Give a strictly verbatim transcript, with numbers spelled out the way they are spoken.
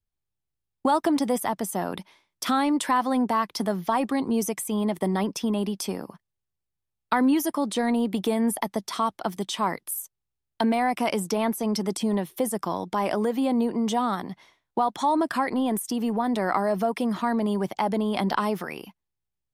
Welcome to this episode, time traveling back to the vibrant music scene of the nineteen eighty-two. Our musical journey begins at the top of the charts. America is dancing to the tune of Physical by Olivia Newton-John, while Paul McCartney and Stevie Wonder are evoking harmony with Ebony and Ivory.